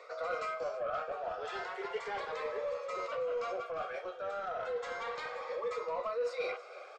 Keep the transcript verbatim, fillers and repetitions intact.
A gente criticar também, né? Vamos falar mesmo, tá... É muito bom, mas assim...